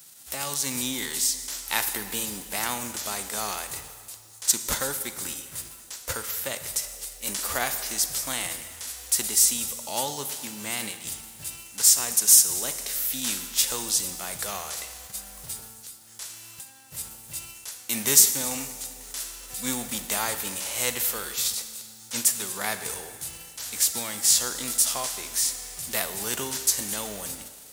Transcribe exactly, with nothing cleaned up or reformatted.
thousand years after being bound by God to perfectly perfect and craft his plan to deceive all of humanity besides a select few chosen by God. In this film, we will be diving headfirst into the rabbit hole, exploring certain topics that little to no one